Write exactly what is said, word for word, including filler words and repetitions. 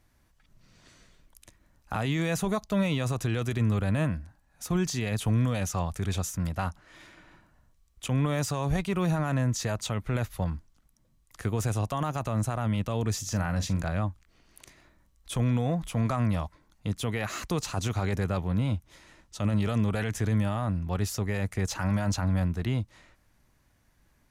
아이유의 소격동에 이어서 들려드린 노래는 솔지의 종로에서 들으셨습니다. 종로에서 회기로 향하는 지하철 플랫폼, 그곳에서 떠나가던 사람이 떠오르시진 않으신가요? 종로, 종강역 이쪽에 하도 자주 가게 되다 보니 저는 이런 노래를 들으면 머릿속에 그 장면 장면들이